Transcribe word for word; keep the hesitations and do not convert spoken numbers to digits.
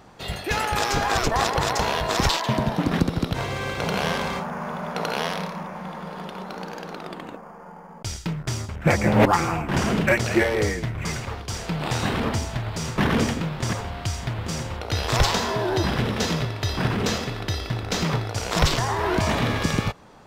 Second round, engage!